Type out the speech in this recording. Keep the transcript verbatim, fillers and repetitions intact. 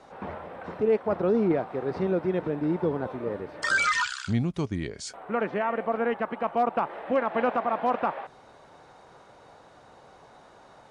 tres, cuatro días, que recién lo tiene prendidito con alfileres. Minuto diez. Flores se abre por derecha, pica Porta. Buena pelota para Porta.